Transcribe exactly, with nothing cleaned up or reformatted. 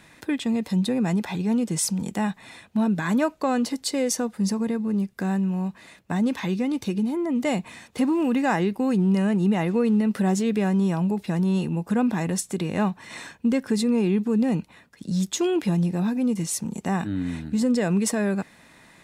풀 중에 변종이 많이 발견이 됐습니다. 뭐 한 만여 건 채취해서 분석을 해보니까 뭐 많이 발견이 되긴 했는데 대부분 우리가 알고 있는 이미 알고 있는 브라질 변이, 영국 변이 뭐 그런 바이러스들이에요. 근데 그 중에 일부는 이중 변이가 확인이 됐습니다. 음. 유전자 염기서열과